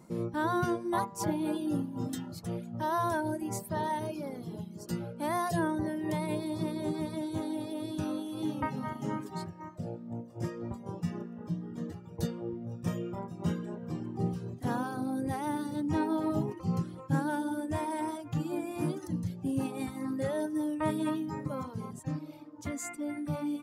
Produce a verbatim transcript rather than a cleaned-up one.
on my chains, all these fires out on the range. All I know, all I give, the end of the rainbow is just a little.